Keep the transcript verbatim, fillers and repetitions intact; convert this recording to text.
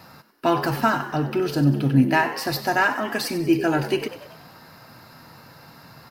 Pel que fa al plus de nocturnitat, s'estarà al que s'indica a l'article.